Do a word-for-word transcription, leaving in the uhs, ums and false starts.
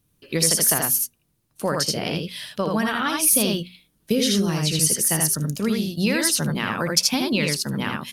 your success for today. But when I say visualize your success from three years from now or ten years from now,